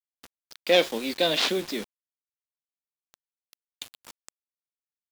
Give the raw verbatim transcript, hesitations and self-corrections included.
Careful, he's gonna shoot you.